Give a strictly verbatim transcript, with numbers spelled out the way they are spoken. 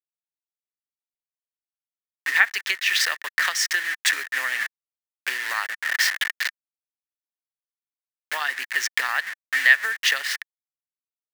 You have to get yourself accustomed to ignoring a lot of messages. Why? Because God never just